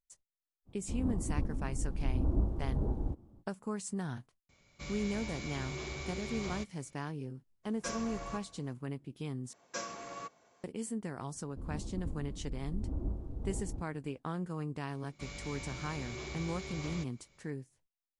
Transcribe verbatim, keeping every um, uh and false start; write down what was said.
Is human sacrifice okay, then? Of course not. We know that now, that every life has value, and it's only a question of when it begins. But isn't there also a question of when it should end? This is part of the ongoing dialectic towards a higher, and more convenient, truth.